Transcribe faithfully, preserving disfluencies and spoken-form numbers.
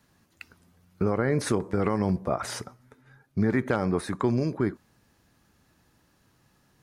Lorenzo però non passa, meritandosi comunque